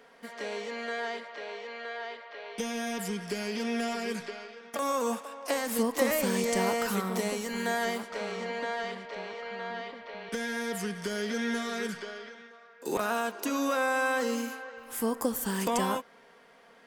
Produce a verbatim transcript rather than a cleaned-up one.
Day and night, day and night, yeah, every day and night. Oh, every day, every day and night, day and night, day and night, every day and night. What do I? Vocalfy dot com